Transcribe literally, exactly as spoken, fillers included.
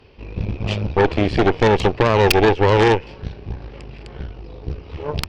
Wait till you see the finishing product of this right here.